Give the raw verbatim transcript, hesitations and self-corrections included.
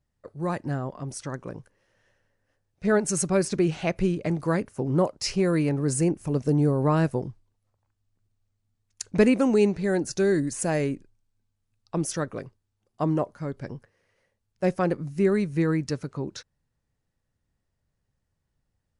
Right now, I'm struggling. Parents are supposed to be happy and grateful, not teary and resentful of the new arrival. But even when parents do say, I'm struggling, I'm not coping, they find it very, very difficult